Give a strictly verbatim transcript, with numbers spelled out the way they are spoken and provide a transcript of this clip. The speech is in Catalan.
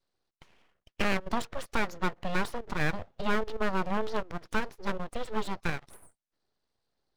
A ambdós costats del pilar central hi ha uns medallons envoltats de motius vegetals.